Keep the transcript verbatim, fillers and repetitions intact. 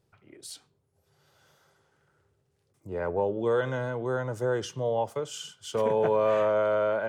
use. Yeah, well, we're in a we're in a very small office, so uh,